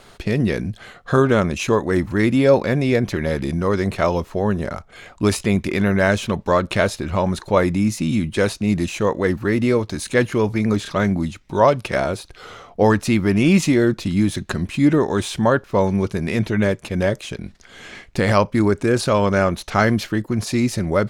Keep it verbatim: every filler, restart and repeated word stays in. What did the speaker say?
opinion heard on the shortwave radio and the internet in Northern California. Listening to international broadcast at home is quite easy. You just need a shortwave radio with a schedule of English language broadcast, or it's even easier to use a computer or smartphone with an internet connection. To help you with this, I'll announce times, frequencies, and websites